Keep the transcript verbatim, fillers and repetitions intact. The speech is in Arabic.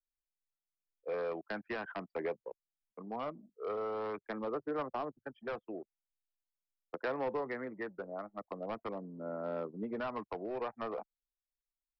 آه وكان فيها خمسه جد برضه. المهم آه كان المدرسه دي لما اتعملت ما كانش ليها سور، فكان الموضوع جميل جدا. يعني احنا كنا مثلا آه بنيجي نعمل طابور، احنا